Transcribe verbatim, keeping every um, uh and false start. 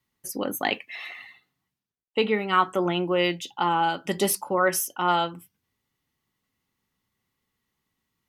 This was like figuring out the language, uh, the discourse of